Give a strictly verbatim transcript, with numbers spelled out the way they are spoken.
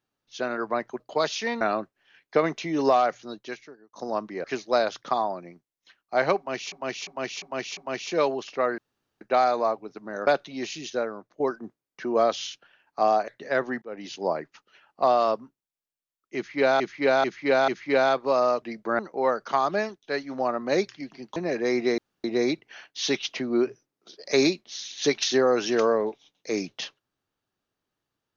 Senator Michael, question coming to you live from the District of Columbia, his last colony. I hope my sh my sh my sh my sh my show will start a dialogue with America about the issues that are important to us, uh, to everybody's life. Um, if you have if you have if you have if you have uh, the brand or a comment that you want to make, you can call in at eight eight eight, six two eight, six zero zero eight.